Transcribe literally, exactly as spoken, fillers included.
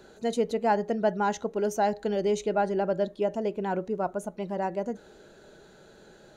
क्षेत्र के आदितन बदमाश को पुलिस आयुक्त के निर्देश के बाद जिला बदर किया था, लेकिन आरोपी वापस अपने घर आ गया था।